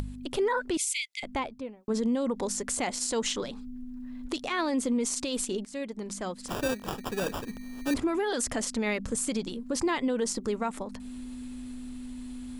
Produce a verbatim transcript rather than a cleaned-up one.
It cannot be said that that dinner was a notable success socially. The Allens and Miss Stacy exerted themselves to hold the situation, and Marilla's customary placidity was not noticeably ruffled.